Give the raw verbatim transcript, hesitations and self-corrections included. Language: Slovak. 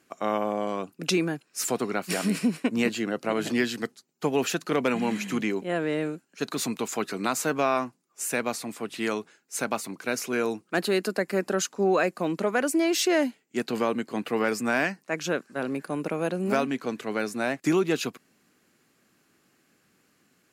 Uh, v gyme. S fotografiami. Nie gyme, práve že nie gyme. To bolo všetko robené v mojom štúdiu. Ja viem. Všetko som to fotil na seba, seba som fotil, seba som kreslil. Maťo, je to také trošku aj kontroverznejšie? Je to veľmi kontroverzné. Takže veľmi kontroverzné. Veľmi kontroverzné. Tí ľudia, čo